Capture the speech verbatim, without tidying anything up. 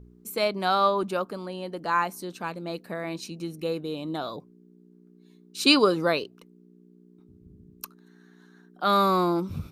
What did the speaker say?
said no jokingly, and the guy still tried to make her, and she just gave in no. She was raped. Um,